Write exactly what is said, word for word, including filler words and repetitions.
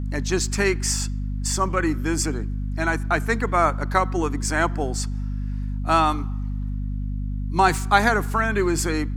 It just takes somebody visiting. And I, I think about a couple of examples. Um, my, I had a friend who was a